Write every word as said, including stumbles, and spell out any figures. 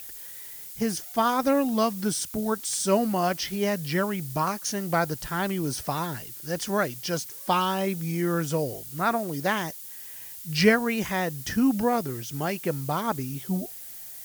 His father loved the sport so much, he had Jerry boxing by the time he was five. That's right, just five years old. Not only that, Jerry had two brothers, Mike and Bobby, who